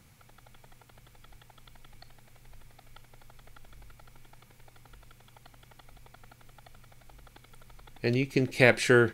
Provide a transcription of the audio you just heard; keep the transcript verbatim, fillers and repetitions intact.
And you can capture